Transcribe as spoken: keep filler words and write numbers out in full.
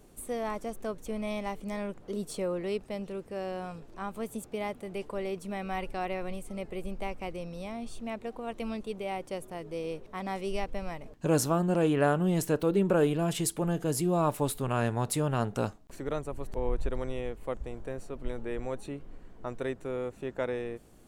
Această opțiune la finalul liceului, pentru că am fost inspirată de colegi mai mari care au venit să ne prezinte Academia și mi-a plăcut foarte mult ideea aceasta de a naviga pe mare. Răzvan Răileanu este tot din Brăila și spune că ziua a fost una emoționantă. Cu siguranță a fost o ceremonie foarte intensă, plină de emoții. Am trăit fiecare